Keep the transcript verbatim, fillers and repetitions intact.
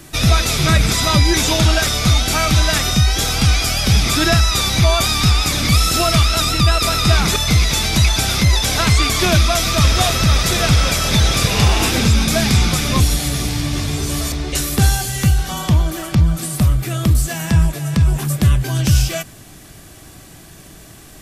Back straight slow, use all the legs, pound the legs. Good up, one, one up, that's it, now back down. That's it, good, well done, well done, good effort. It's the best, my God. It's early in the morning when the sun comes out. That's not one shit.